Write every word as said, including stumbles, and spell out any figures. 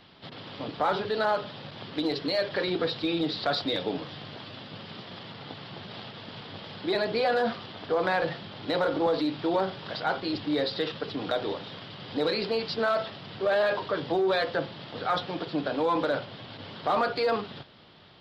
un pazudināt viņas neatkarības cīņas sasniegumus. Viena diena tomēr nevar grozīt to, kas attīstījies sešpadsmit gados. Nevar iznīcināt to ēku, kas būvēta uz astoņpadsmitā novembra pamatiem,